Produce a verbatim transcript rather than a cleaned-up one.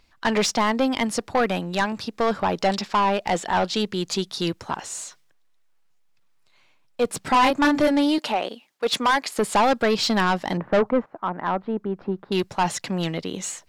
understanding and supporting young people who identify as L G B T Q plus. It's Pride Month in the U K, which marks the celebration of and focus on L G B T Q plus communities.